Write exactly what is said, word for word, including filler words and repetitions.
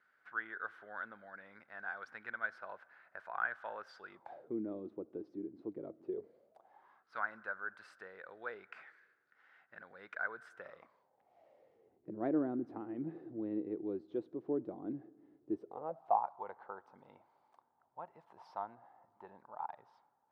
three or four in the morning, and I was thinking to myself, if I fall asleep, who knows what the students will get up to. So I endeavored to stay awake, and awake I would stay. And right around the time when it was just before dawn, this odd thought would occur to me. What if the sun didn't rise?